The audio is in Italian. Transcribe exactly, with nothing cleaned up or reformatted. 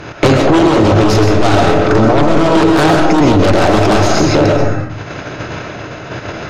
e quello di conservare e promuovere le arti liberali classiche.